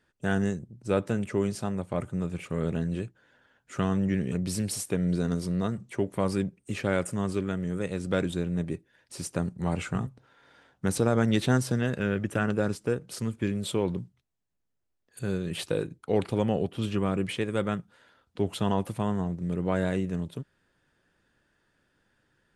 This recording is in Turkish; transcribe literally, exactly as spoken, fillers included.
Yani zaten çoğu insan da farkındadır, çoğu öğrenci. Şu an gün- ya bizim sistemimiz en azından çok fazla iş hayatına hazırlamıyor ve ezber üzerine bir sistem var şu an. Mesela ben geçen sene e, bir tane derste sınıf birincisi oldum. E, işte ortalama otuz civarı bir şeydi ve ben doksan altı falan aldım. Böyle bayağı iyiydi notum.